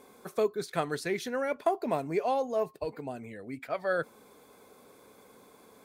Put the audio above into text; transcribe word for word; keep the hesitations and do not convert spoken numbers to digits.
focused conversation around Pokemon. We all love Pokemon here. We cover